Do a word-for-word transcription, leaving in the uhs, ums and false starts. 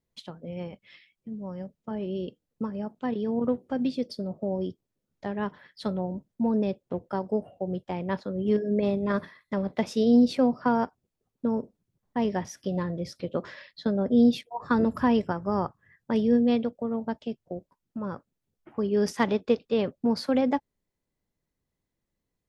したね。でもやっぱり、まあやっぱりヨーロッパ美術の方行ったら、そのモネとかゴッホみたいな、その有名な、な私印象派の絵画好きなんですけど、その印象派の絵画が、まあ、有名どころが結構、まあ、保有されてて、もうそれだ